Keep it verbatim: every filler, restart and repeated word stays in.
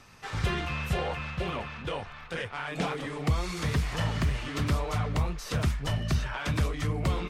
three, four, uno, dos, tres. I know you want me, you know I want ya. I know you want